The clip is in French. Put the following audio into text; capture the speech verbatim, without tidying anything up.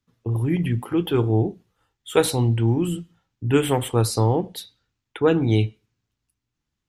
Rue du Clotereau, soixante-douze, deux cent soixante Thoigné